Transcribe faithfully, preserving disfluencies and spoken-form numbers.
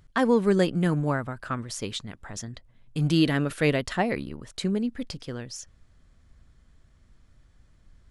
I will relate no more of our conversation at present. Indeed, I am afraid I tire you with too many particulars.